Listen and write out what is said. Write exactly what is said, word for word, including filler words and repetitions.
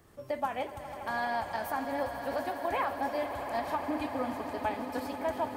করতে পারেন, সানজিনে যোগাযোগ করে আপনাদের স্বপ্নটি পূরণ করতে পারেন, উচ্চশিক্ষার স্বপ্ন